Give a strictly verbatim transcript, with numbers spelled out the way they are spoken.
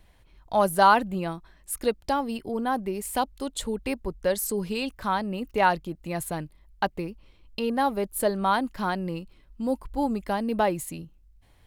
ਔਜ਼ਾਰ ਦੀਆਂ ਸਕ੍ਰਿਪਟਾਂ ਵੀ ਉਨ੍ਹਾਂ ਦੇ ਸਭ ਤੋਂ ਛੋਟੇ ਪੁੱਤਰ ਸੋਹੇਲ ਖਾਨ ਨੇ ਤਿਆਰ ਕੀਤੀਆਂ ਸਨ ਅਤੇ ਇਨ੍ਹਾਂ ਵਿੱਚ ਸਲਮਾਨ ਖਾਨ ਨੇ ਮੁੱਖ ਭੂਮਿਕਾ ਨਿਭਾਈ ਸੀ।